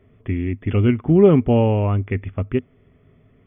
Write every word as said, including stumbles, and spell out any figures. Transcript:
ti, ti rode il culo e un po' anche ti fa piacere.